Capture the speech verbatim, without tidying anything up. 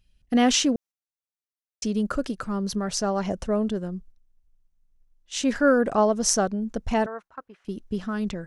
and as she was eating cookie crumbs Marcella had thrown to them, she heard all of a sudden the patter of puppy feet behind her.